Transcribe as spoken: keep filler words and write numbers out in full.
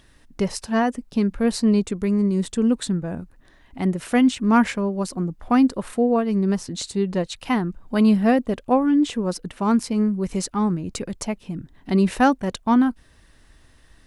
D'Estrades came personally to bring the news to Luxembourg, and the French marshal was on the point of forwarding the message to the Dutch camp when he heard that Orange was advancing with his army to attack him, and he felt that honor